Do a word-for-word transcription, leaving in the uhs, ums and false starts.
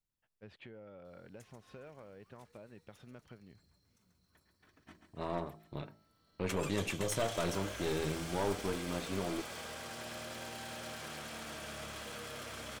Parce que euh, l'ascenseur euh, était en panne et personne m'a prévenu. Ah, ouais. Ouais, je vois bien, tu vois ça, par exemple, euh, moi ou toi, imaginons,